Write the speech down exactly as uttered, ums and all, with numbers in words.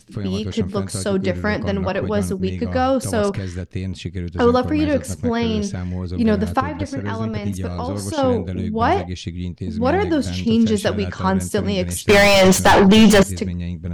could look so different than what it was a week ago. So I would love for you to explain, you know, the five different elements, but also what, what are those changes that we constantly experience that leads us to